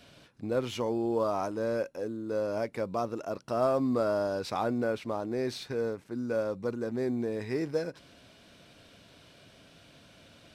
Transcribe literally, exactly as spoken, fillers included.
نرجعوا على هكا بعض الأرقام شعلنا شمعناش في البرلمان هذا.